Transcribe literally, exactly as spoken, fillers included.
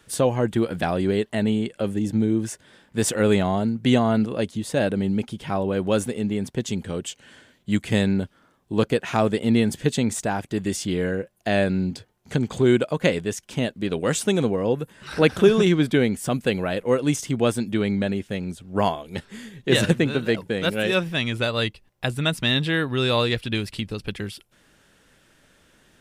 It's so hard to evaluate any of these moves this early on beyond, like you said, I mean, Mickey Callaway was the Indians pitching coach. You can look at how the Indians pitching staff did this year and conclude, okay, this can't be the worst thing in the world. Like, clearly he was doing something right, or at least he wasn't doing many things wrong, is yeah, I think the big thing, That's right? the other thing is that, like, as the Mets manager, really all you have to do is keep those pitchers